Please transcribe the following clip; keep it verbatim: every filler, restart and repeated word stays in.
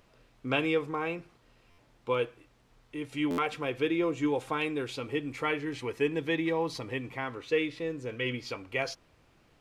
many of mine, but if you watch my videos, you will find there's some hidden treasures within the videos, some hidden conversations, and maybe some guest